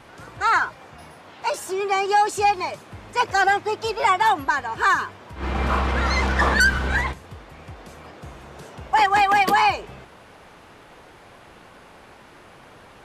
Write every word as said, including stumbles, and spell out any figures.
哈，哎，行人优先呢，这交通规矩你也拢唔捌哦，哈。喂喂喂喂！